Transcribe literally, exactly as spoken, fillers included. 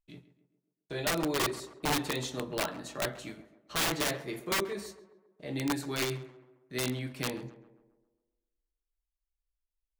So in other words, inattentional blindness, right? You hijack their focus, and in this way, then you can